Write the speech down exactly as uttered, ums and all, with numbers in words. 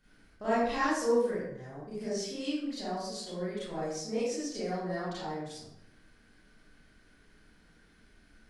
Well, I pass over it now, because he who tells a story twice makes his tale now tiresome.